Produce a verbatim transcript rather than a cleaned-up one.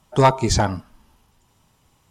Tuak izan.